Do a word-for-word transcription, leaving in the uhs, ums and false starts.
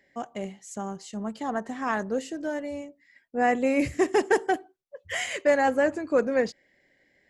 احساس. شما که البته هر دوشو دارین، ولی به نظرتون کدومش؟